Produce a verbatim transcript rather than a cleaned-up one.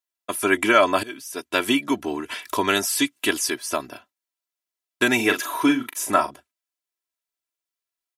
För det gröna huset där Viggo bor kommer en cykel susande. Den är helt sjukt snabb.